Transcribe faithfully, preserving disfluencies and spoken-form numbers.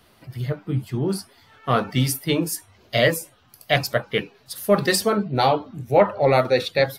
we have to use uh, these things as expected. So for this one, now what all are the steps